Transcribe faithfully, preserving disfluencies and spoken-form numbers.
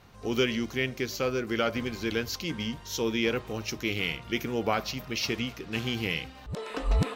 उधर यूक्रेन के सदर व्लादिमीर ज़ेलेंस्की भी सऊदी अरब पहुंच चुके हैं, लेकिन वो बातचीत में शरीक नहीं हैं।